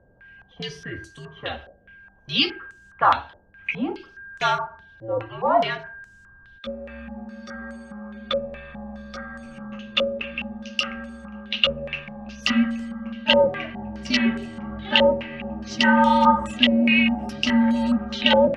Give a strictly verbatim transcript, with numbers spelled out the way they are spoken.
Часы стучат. Тик-так, тик-так, но говорят. Тик-так, тик-так, часы стучат.